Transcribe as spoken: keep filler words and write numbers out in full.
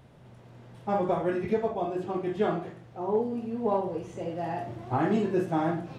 I'm about ready to give up on this hunk of junk. Oh, you always say that. I mean it this time.